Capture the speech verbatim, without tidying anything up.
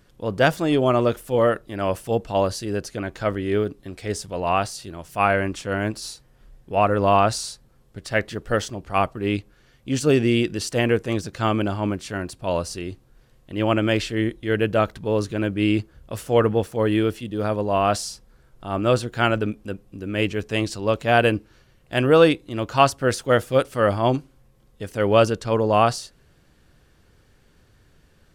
Well, definitely you want to look for, you know, a full policy that's going to cover you in, in case of a loss, you know, fire insurance, water loss, protect your personal property. Usually the, the standard things that come in a home insurance policy. And you want to make sure your deductible is going to be affordable for you if you do have a loss. Um, those are kind of the, the, the major things to look at. And, and really, you know, cost per square foot for a home, if there was a total loss,